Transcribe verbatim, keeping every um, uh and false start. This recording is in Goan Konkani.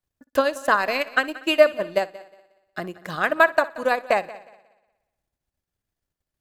थंय सारें आनी किडे भल्ल्यात, आनी घाण मारता पुराय टॅर्न.